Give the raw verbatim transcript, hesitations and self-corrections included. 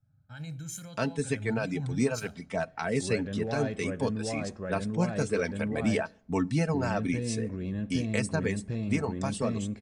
Antes de que nadie pudiera replicar a esa inquietante hipótesis, las puertas de la enfermería volvieron a abrirse y esta vez dieron paso a los